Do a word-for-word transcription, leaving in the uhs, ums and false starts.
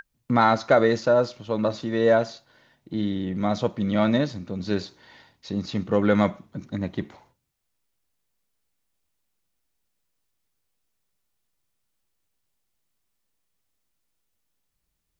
más cabezas, pues, son más ideas y más opiniones, entonces sin, sin problema en en equipo.